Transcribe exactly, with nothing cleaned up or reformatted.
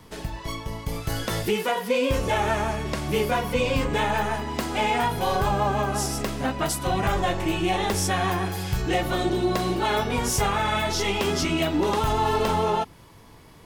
Viva a vida, viva a vida, é a voz da Pastoral da Criança, levando uma mensagem de amor.